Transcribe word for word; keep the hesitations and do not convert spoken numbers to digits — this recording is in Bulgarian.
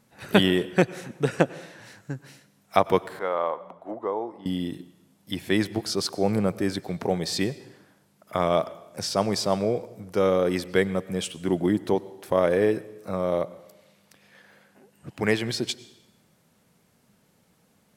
И... А пък Google и, и Facebook са склонни на тези компромиси, а, само и само да избегнат нещо друго. И то това е... А, понеже мисля, че